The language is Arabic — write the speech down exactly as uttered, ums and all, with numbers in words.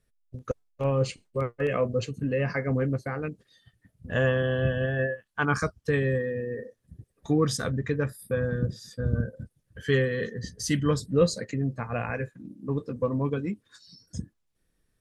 اه شوية، او بشوف اللي هي حاجة مهمة فعلا. آه، انا خدت آه، كورس قبل كده في في في سي بلس بلس، اكيد انت على عارف لغة البرمجة دي.